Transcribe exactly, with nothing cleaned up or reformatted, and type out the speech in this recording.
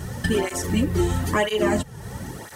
ice cream আর এর